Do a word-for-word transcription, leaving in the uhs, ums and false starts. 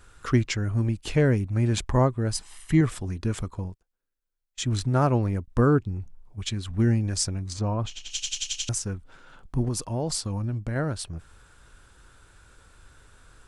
creature whom he carried made his progress fearfully difficult. She was not only a burden, which is weariness and exhaustion, but was also an embarrassment.